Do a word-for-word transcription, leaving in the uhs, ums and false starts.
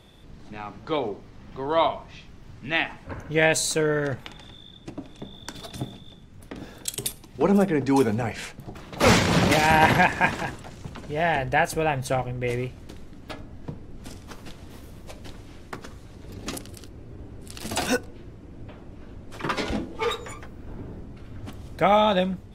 Now go. Garage. Now. Yes, sir. What am I gonna do with a knife? Yeah. Yeah, that's what I'm talking, baby. Got him.